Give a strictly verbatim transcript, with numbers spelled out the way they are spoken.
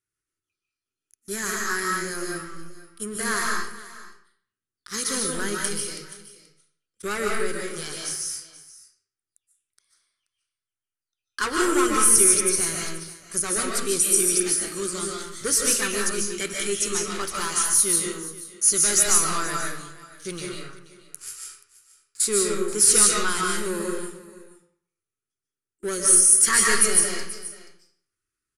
Yeah, I, um, in that, I don't like it. Do I regret it? Yes. I wouldn't want this series to end, because I want it to be a series like that goes on. This week I'm going to be dedicating my podcast to Sylvester Omorah Junior To this young man who was targeted